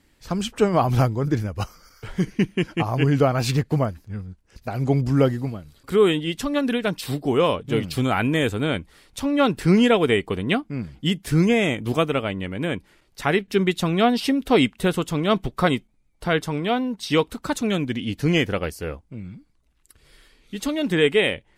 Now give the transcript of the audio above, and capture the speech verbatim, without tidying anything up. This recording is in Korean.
삼십 점이면 아무도 안 건드리나 봐. 아무 일도 안 하시겠구만. 난공불락이구만. 그리고 이 청년들을 일단 주고요. 저기 음. 주는 안내에서는 청년 등이라고 되어 있거든요. 음. 이 등에 누가 들어가 있냐면은 자립준비 청년, 쉼터 입퇴소 청년, 북한 이탈 청년, 지역 특화 청년들이 이 등에 들어가 있어요. 음. 이 청년들에게